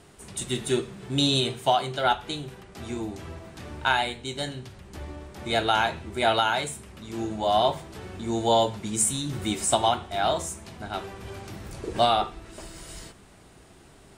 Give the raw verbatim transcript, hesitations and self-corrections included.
me for interrupting you. I didn't realize realize you were you were busy with someone else นะครับก็